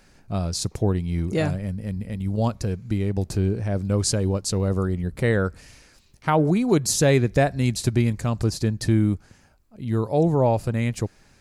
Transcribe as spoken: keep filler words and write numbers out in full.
uh, supporting you, yeah. uh, and, and, and you want to be able to have no say whatsoever in your care. How we would say that that needs to be encompassed into your overall financial